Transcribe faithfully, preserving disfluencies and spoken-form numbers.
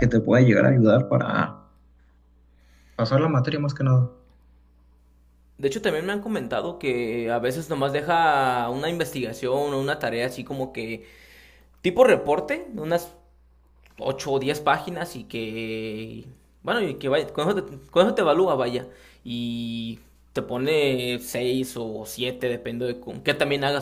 que te pueda llegar a ayudar para pasar la materia más que nada. De hecho, también me han comentado que a veces nomás deja una investigación o una tarea así como que tipo reporte, unas ocho o diez páginas y que, bueno, y que vaya, con eso te, con eso te evalúa, vaya, y te pone seis o siete, depende de con qué también hagas